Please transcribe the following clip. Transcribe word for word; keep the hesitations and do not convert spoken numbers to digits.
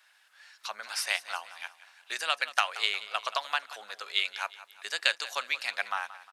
เขาไม่มาแซงเรานะครับหรือถ้าเราเป็นเต่าเองเราก็ต้องมั่นคงในตัวเองครับหรือถ้าเกิดทุกคนวิ่งแข่งกันมา